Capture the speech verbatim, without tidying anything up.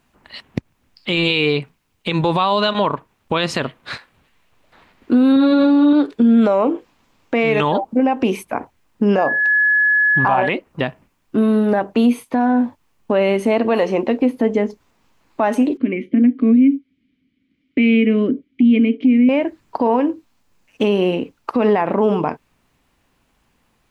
Eh, Embobado de amor, puede ser. Mm, no, pero te voy a No, dar una pista. No. A ver, vale, ya. una pista puede ser, bueno, siento que esta ya es fácil, con esta la coges, pero tiene que ver con, eh, con la rumba.